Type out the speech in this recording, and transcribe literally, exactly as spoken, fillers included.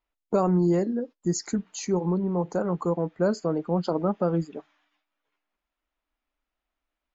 Parmi elles, des sculptures monumentales encore en place dans les grands jardins parisiens.